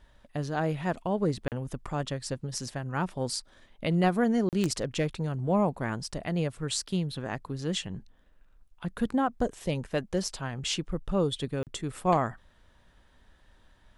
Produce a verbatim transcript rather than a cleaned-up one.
as I had always been with the projects of Missus Van Raffles, and never in the least objecting on moral grounds to any of her schemes of acquisition. I could not but think that this time she proposed to go too far.